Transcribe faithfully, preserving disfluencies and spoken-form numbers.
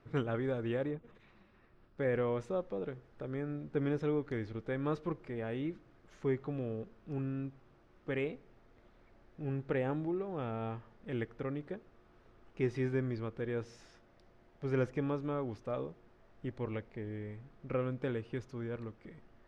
la vida diaria. Pero estaba padre. También, también es algo que disfruté más porque ahí fue como un pre, un preámbulo a electrónica, que sí es de mis materias, pues de las que más me ha gustado y por la que realmente elegí estudiar lo que,